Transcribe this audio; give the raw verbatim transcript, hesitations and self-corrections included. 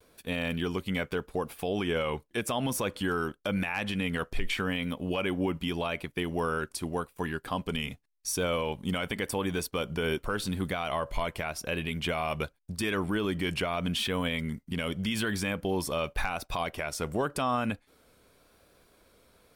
and you're looking at their portfolio, it's almost like you're imagining or picturing what it would be like if they were to work for your company. So, you know, I think I told you this, but the person who got our podcast editing job did a really good job in showing, you know, these are examples of past podcasts I've worked on.